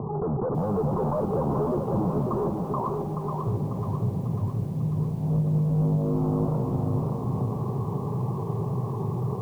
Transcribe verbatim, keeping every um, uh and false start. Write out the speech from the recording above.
El termómetro marca niveles críticos.